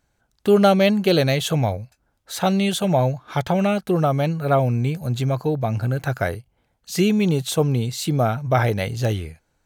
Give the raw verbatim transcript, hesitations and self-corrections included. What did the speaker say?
Tournament गेलेनाय समाव, साननि समाव हाथावना टूर्नामेंट राउंडनि अनजिमाखौ बांहोनो थाखाय जि मिनिट समनि सीमा बाहायनाय जायो।